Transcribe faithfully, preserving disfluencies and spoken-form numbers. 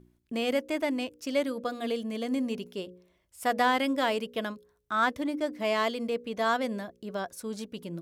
നേരത്തെതന്നെ ചില രൂപങ്ങളിൽ നിലനിന്നിരിക്കെ, സദാരംഗ് ആയിരിക്കണം ആധുനിക ഖയാലിന്റെ പിതാവെന്ന് ഇവ സൂചിപ്പിക്കുന്നു.